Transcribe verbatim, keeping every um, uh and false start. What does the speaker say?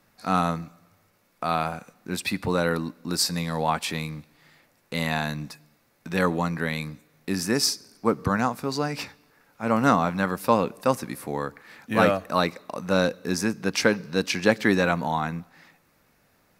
Um, uh, there's people that are listening or watching, and they're wondering, is this what burnout feels like? I don't know. I've never felt felt it before. Yeah. Like like the is it the tra- the trajectory that I'm on?